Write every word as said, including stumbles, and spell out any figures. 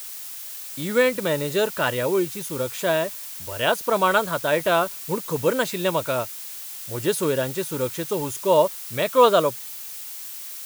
Event manager कार्यावळीची सुरक्षाय बऱ्याच प्रमाणांत हाताळटा म्हूण खबर नाशिल्लें म्हाका. म्हज्या सोयऱ्यांचे सुरक्षेचो हुस्को मेकळो जालो.